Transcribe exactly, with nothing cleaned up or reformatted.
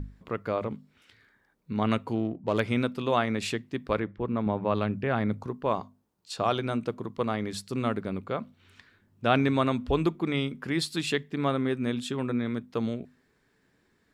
ప్రకారం మనకు బలహీనతలో ఆయన శక్తి పరిపూర్ణం అవ్వాలంటే ఆయన కృప, చాలినంత కృపను ఆయన ఇస్తున్నాడు కనుక దాన్ని మనం పొందుకుని క్రీస్తు శక్తి మన మీద నిలిచి ఉండే నిమిత్తము